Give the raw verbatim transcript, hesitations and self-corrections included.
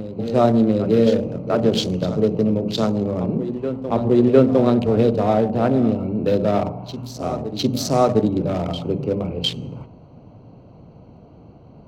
목사님에게 따졌습니다. 그랬더니 목사님은 앞으로 일 년 동안 교회 잘 다니면 내가 집사드리리라 그렇게 말했습니다.